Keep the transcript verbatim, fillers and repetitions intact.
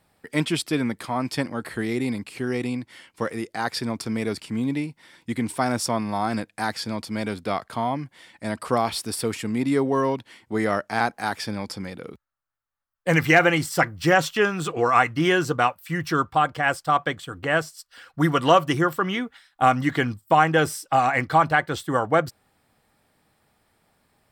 interested in the content we're creating and curating for the Accidental Tomatoes community, you can find us online at accidental tomatoes dot com, and across the social media world, we are at Accidental Tomatoes. And if you have any suggestions or ideas about future podcast topics or guests, we would love to hear from you. Um, you can find us uh, and contact us through our website.